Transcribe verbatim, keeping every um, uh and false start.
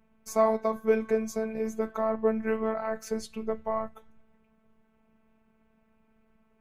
South of Wilkinson is the Carbon River access to the park.